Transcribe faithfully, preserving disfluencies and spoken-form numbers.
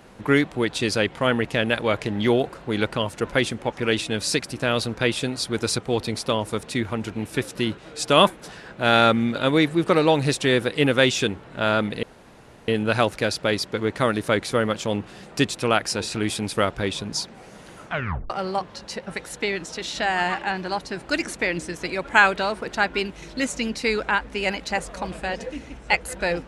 Group, which is a primary care network in York. We look after a patient population of sixty thousand patients with a supporting staff of two hundred fifty staff. Um, and we've, we've got a long history of innovation um, in, in the healthcare space, but we're currently focused very much on digital access solutions for our patients. A lot to, of experience to share and a lot of good experiences that you're proud of, which I've been listening to at the N H S Confed Expo.